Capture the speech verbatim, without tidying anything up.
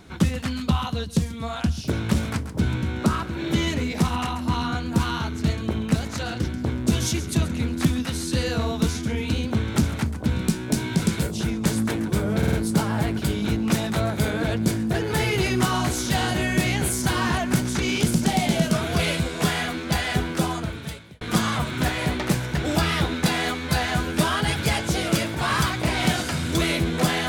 Didn't bother too much. Pop Minnie, ha ha, and hearts in the touch. Till she took him to the silver stream. And she whispered words like he'd never heard, that made him all shudder inside. But she said, wait, wham, bam, gonna make it my man. Wham, bam, bam, gonna get you if I can. Wait, wham.